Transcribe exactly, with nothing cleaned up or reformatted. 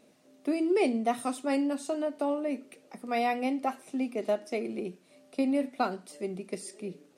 Dwi'n mynd achos mae'n noson Nadolig ac mae angen dathlu gyda'r teulu cyn i'r plant fynd i gysgu.